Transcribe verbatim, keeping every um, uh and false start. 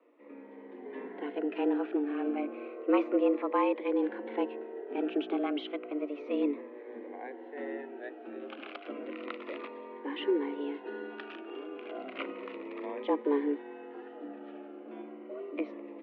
Darf eben keine Hoffnung haben, weil die meisten gehen vorbei, drehen den Kopf weg, werden schon schneller im Schritt, wenn sie dich sehen. dreizehn, sechzehn, siebzehn. War schon mal hier. Job machen. Ist